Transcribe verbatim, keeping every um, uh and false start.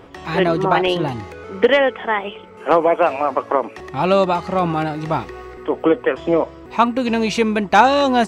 Halo Jebak Selan. Drill try. Halo Basang, Pak Krom. Halo Pak Krom, anak Jebak. Tuklet tek senyuk. Hang tu kena isim bentang